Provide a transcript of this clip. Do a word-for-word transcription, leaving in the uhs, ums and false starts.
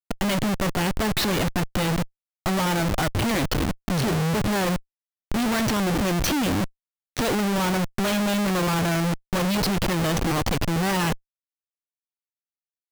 And I think that that's actually affected a lot of our parenting, too, because we weren't on the same team. So it was a lot of blaming and a lot of, well, you take care of this and I'll take care of that.